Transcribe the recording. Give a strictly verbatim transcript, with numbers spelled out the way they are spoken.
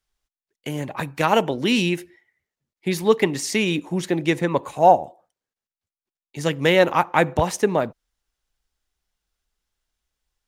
And I got to believe he's looking to see who's going to give him a call. He's like, man, I, I busted my